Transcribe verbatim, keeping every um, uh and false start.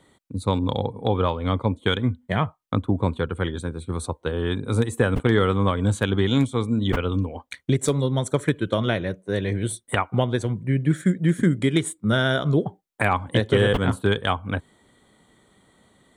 en sånn overhaling av kantkjøring. Ja. Men to kantkjørte felger, så jeg skulle få satt det i, altså i stedet for å gjøre det den dagen jeg selger bilen, så gjør jeg det nå. Litt som når man skal flytte ut av en leilighet eller hus. Ja. Man liksom, du, du, du fuger listene nå. Ja, ikke mens du, ja, nett.